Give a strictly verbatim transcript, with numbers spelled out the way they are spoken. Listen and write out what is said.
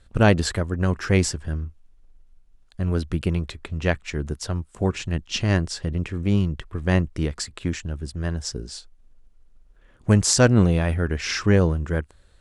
but I discovered no trace of him, and was beginning to conjecture that some fortunate chance had intervened to prevent the execution of his menaces, when suddenly I heard a shrill and dreadful